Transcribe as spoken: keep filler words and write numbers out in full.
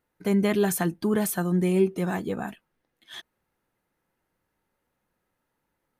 entender las alturas a donde Él te va a llevar.